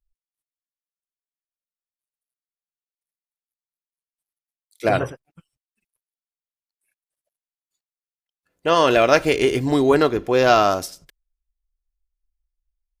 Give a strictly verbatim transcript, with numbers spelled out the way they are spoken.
Claro. No, la verdad que e- es muy bueno que puedas